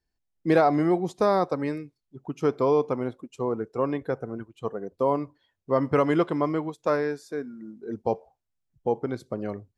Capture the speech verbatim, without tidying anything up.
Mira, a mí me gusta también, escucho de todo, también escucho electrónica, también escucho reggaetón, va- pero a mí lo que más me gusta es el, el pop, pop en español.